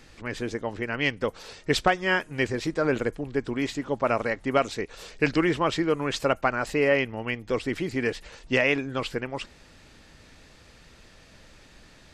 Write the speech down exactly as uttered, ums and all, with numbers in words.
meses de confinamiento. España necesita del repunte turístico para reactivarse. El turismo ha sido nuestra panacea en momentos difíciles y a él nos tenemos